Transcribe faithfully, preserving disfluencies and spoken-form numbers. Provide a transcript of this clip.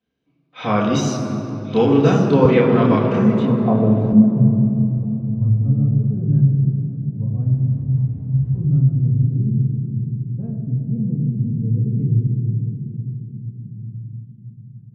Halis, doğrudan doğruya buna baktığın için anlamışsın. Astrolarda görülen bu ay hiç bulunan güneş değil, belki bir nevi cilveleridir.